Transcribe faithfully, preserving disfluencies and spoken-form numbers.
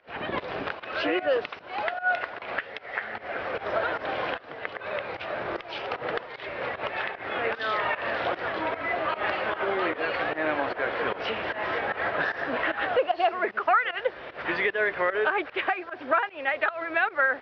Jesus. I know. Holy, that man almost got killed. Jesus. I think I never recorded. Did you get that recorded? I, I was running. I don't remember.